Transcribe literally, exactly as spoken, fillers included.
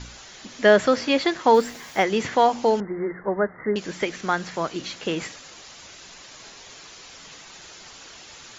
The association hosts at least four home visits over three to six months for each case.